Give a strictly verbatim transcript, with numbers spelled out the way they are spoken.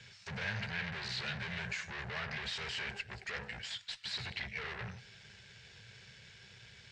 Band members and image were widely associated with drug use, specifically heroin.